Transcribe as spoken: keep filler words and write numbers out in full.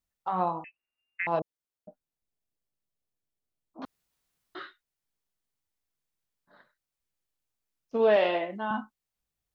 Ờ, ờ,对，那